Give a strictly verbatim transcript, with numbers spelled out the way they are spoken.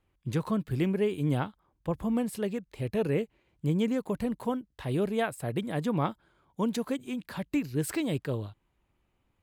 ᱡᱚᱠᱷᱚᱱ ᱯᱷᱤᱞᱤᱢ ᱨᱮ ᱤᱧᱟᱹᱜ ᱯᱟᱨᱯᱷᱚᱨᱢᱮᱱᱥ ᱞᱟᱹᱜᱤᱫ ᱛᱷᱤᱭᱮᱴᱟᱨ ᱨᱮ ᱧᱮᱧᱮᱞᱤᱭᱟᱹ ᱠᱚᱴᱷᱮᱱ ᱠᱷᱚᱱ ᱛᱷᱟᱭᱚ ᱨᱮᱭᱟᱜ ᱥᱟᱰᱮᱧ ᱟᱸᱡᱚᱢᱟ ᱩᱱ ᱡᱚᱠᱷᱮᱡ ᱤᱧ ᱠᱷᱟᱹᱴᱤ ᱨᱟᱹᱥᱠᱟᱹᱧ ᱟᱹᱭᱠᱟᱹᱣᱟ ᱾